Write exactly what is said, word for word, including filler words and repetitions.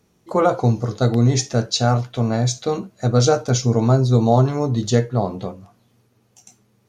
La pellicola, con protagonista Charlton Heston, è basata sul romanzo omonimo di Jack London.